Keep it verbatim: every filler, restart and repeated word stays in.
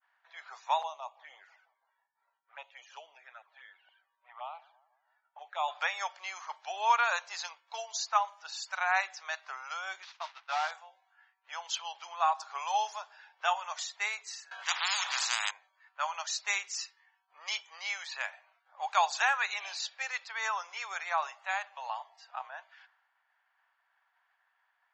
Met uw gevallen natuur. Met uw zondige natuur. Niet waar? Ook al ben je opnieuw geboren, het is een constante strijd met de leugens van de duivel, die ons wil doen laten geloven dat we nog steeds de oude zijn. Dat we nog steeds niet nieuw zijn. Ook al zijn we in een spirituele nieuwe realiteit beland. Amen.